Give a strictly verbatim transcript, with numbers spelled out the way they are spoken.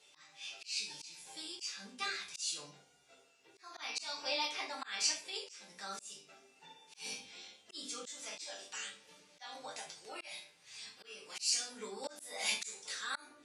是一只非常大的熊。他晚上回来看到玛莎，非常的高兴。你就住在这里吧，当我的仆人，为我生炉子煮汤，